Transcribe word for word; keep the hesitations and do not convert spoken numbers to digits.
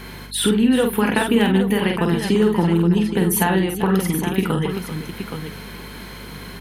Su libro fue rápidamente reconocido como indispensable por los científicos de